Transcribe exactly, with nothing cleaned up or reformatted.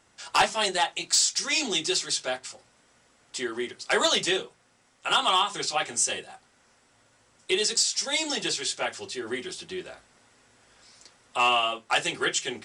I find that extremely disrespectful to your readers. I really do. And I'm an author, so I can say that. It is extremely disrespectful to your readers to do that. Uh, I think Rich can